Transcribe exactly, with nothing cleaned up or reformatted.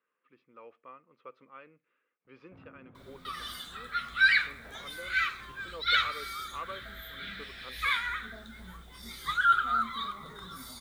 beruflichen Laufbahn. Und zwar zum einen, wir sind hier eine große Familie und zum anderen, ich bin auf der Arbeit zum Arbeiten und nicht für Bekanntheit.